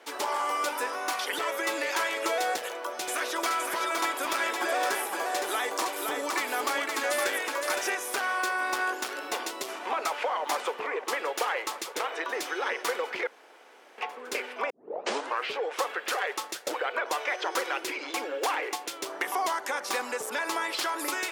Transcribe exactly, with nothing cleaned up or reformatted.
She loving the high grade. So she want follow me to my place. Like cook food in a my place. And she saw man a farmer so great, me no buy. Not to live life, me no care. If me a show from the drive, could I never catch up in a D U I. Before I catch them, they smell my shunny.